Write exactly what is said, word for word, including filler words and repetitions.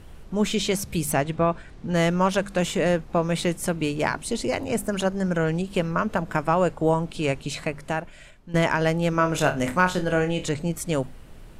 musi się spisać, bo może ktoś pomyśleć sobie, ja przecież ja nie jestem żadnym rolnikiem, mam tam kawałek łąki, jakiś hektar, ale nie mam żadnych maszyn rolniczych, nic nie